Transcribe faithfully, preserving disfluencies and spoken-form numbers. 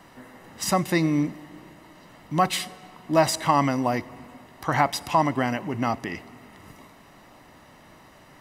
something much less common like perhaps pomegranate would not be.